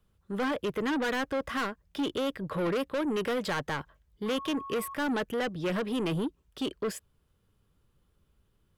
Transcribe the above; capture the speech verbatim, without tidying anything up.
वह इतना बड़ा तो था कि एक घोड़े को निगल जाता, लेकिन इसका मतलब यह भी नहीं कि उस